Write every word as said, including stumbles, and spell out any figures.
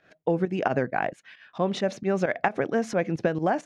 over the other guys. Home Chef's meals are effortless, so I can spend less